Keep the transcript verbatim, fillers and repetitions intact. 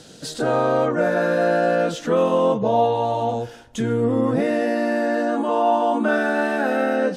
Terrestrial ball, to him all magic